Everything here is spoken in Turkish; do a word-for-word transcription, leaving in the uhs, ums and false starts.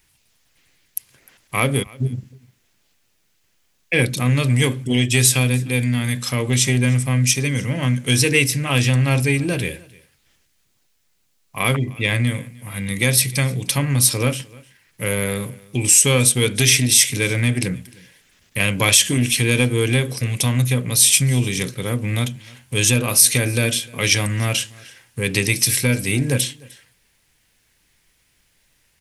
Abi, evet, anladım. Yok, böyle cesaretlerini, hani kavga şeylerini falan bir şey demiyorum ama hani özel eğitimli ajanlar değiller ya. Abi yani hani gerçekten utanmasalar e, uluslararası böyle dış ilişkilere, ne bileyim, yani başka ülkelere böyle komutanlık yapması için yollayacaklar ha. Bunlar özel askerler, ajanlar ve dedektifler değiller.